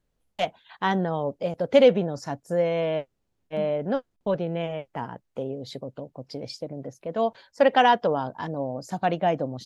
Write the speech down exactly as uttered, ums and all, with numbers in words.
あの、えっと、テレビの撮影のコーディネーターっていう仕事をこっちでしてるんですけど、それからあとは、あの、サファリガイドもし